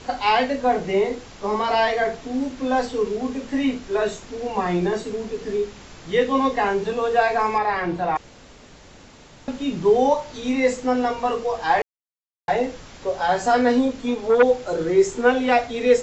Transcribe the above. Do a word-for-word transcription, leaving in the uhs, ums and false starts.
add कर दें तो हमारा आएगा two plus root three plus two minus root three, ये दोनों कैंसिल हो जाएगा, हमारा आंसर कि दो इरेशनल नंबर को ऐड आए तो ऐसा नहीं कि वो रेशनल या इरेशनल